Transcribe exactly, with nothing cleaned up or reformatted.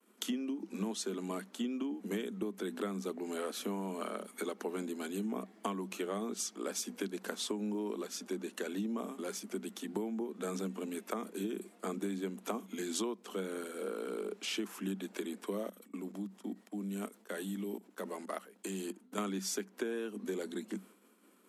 Kindu, non seulement Kindu, mais d'autres grandes agglomérations de la province du Maniema, en l'occurrence la cité de Kasongo, la cité de Kalima, la cité de Kibombo dans un premier temps, et en deuxième temps les autres euh, chefs-lieux de territoire, Lubutu, Punia, Kailo, Kabambare. Et dans les secteurs de l'agriculture,